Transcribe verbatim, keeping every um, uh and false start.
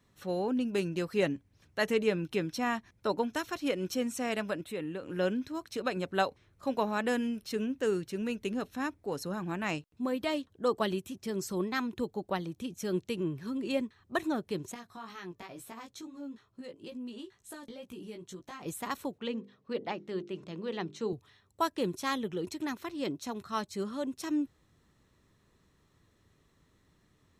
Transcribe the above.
phố Ninh Bình điều khiển. Tại thời điểm kiểm tra, tổ công tác phát hiện trên xe đang vận chuyển lượng lớn thuốc chữa bệnh nhập lậu, không có hóa đơn chứng từ chứng minh tính hợp pháp của số hàng hóa này. Mới đây, đội quản lý thị trường số năm thuộc Cục Quản lý Thị trường tỉnh Hưng Yên bất ngờ kiểm tra kho hàng tại xã Trung Hưng, huyện Yên Mỹ do Lê Thị Hiền trú tại xã Phục Linh, huyện Đại Từ, tỉnh Thái Nguyên làm chủ. Qua kiểm tra, lực lượng chức năng phát hiện trong kho chứa hơn trăm